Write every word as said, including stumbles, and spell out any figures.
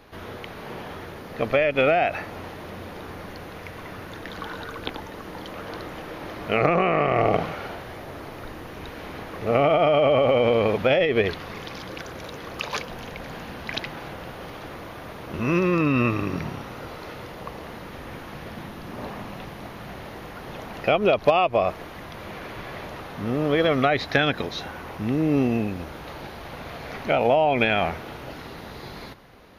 compared to that. Oh, oh baby. Mmm. Come to Papa. Mm, look at them nice tentacles. Mmm. Got long now.